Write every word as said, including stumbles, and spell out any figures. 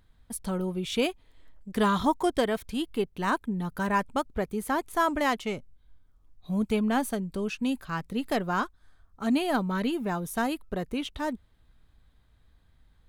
સ્થળો વિશે ગ્રાહકો તરફથી કેટલાક નકારાત્મક પ્રતિસાદ સાંભળ્યા છે. હું તેમના સંતોષની ખાતરી કરવા અને અમારી વ્યાવસાયિક પ્રતિષ્ઠા